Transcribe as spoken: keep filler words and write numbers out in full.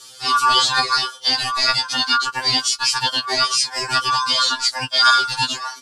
Information on life and health added to the information specific advice or recommendations for any individual.